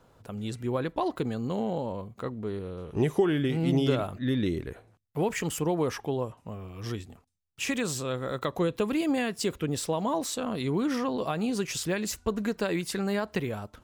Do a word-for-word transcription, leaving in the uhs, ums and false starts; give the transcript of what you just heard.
Там не избивали палками, но как бы... Не холили и не да. лелеяли. В общем, суровая школа э, жизни. Через какое-то время те, кто не сломался и выжил, они зачислялись в подготовительный отряд.